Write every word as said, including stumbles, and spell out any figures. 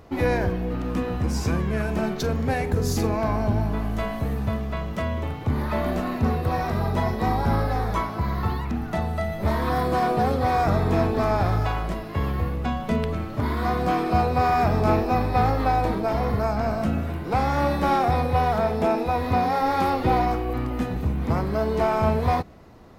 Yeah, singing a Jamaica song.